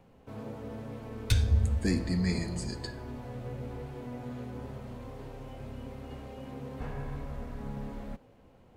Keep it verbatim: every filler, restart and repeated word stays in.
Fate demands it.